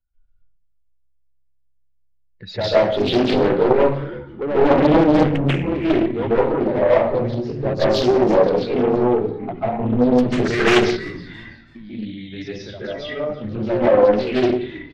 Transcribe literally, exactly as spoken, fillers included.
Exacto, sí, sobre todo, bueno, a mí me porque yo creo que trabajo en este caso, la verdad es que yo acumulo mucho estrés y desesperación, entonces la verdad es que